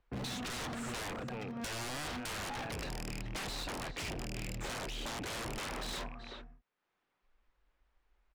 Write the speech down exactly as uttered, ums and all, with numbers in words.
Selection for Hugo Boss.